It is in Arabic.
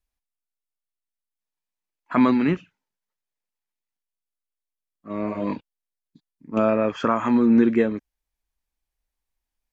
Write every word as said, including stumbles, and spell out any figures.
محمد منير. اه. لا لا، بصراحة محمد منير جامد.